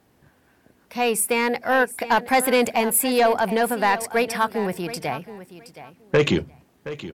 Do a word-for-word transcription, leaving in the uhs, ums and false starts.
Okay, Stan Erck, uh, President and C E O of Novavax, great talking with you today. Thank you. Thank you.